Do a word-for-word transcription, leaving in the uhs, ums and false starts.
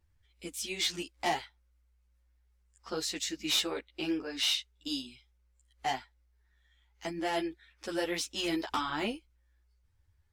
it's usually eh, closer to the short English E, eh. And then the letters E and I,